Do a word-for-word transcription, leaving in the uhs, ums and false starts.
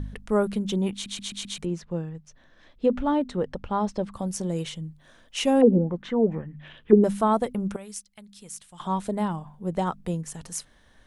broken Janucci these words. He applied to it the plaster of consolation, showing him the children, whom the father embraced and kissed for half an hour without being satisfied.